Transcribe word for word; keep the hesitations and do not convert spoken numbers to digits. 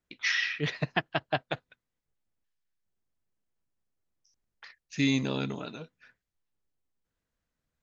Sí, no, hermano.